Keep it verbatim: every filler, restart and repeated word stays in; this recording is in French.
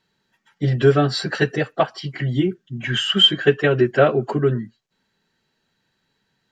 Il devint secrétaire particulier du sous-secrétaire d'État aux colonies.